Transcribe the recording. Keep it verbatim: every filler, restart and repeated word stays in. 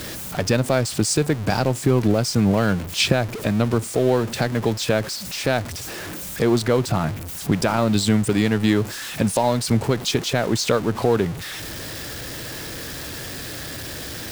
Identify a specific battlefield lesson learned. Check. And number four, technical checks checked. It was go time. We dial into Zoom for the interview, and following some quick chit chat, we start recording.